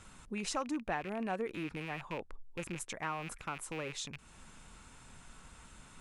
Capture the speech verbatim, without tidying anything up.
"We shall do better another evening, I hope," was Mister Allen's consolation.